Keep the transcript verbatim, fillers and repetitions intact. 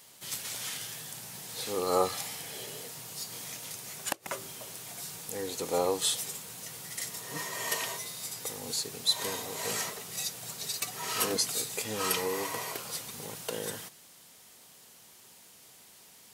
So uh, there's the valves. I want to see them spin a little bit. There's the cam lobe right there.